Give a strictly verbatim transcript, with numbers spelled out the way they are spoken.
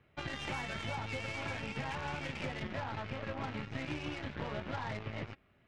It's five o'clock, everybody's down, it's getting dark, everyone you see is full of light.